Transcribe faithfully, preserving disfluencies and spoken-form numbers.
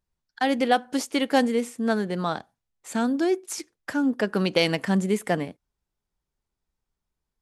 あれでラップしてる感じです。なのでまあ、サンドイッチ感覚みたいな感じですかね。